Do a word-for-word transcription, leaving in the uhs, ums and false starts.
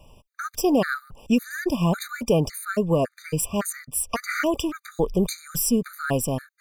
Up to now, you've learned how to identify workplace hazards and how to report them to your supervisor.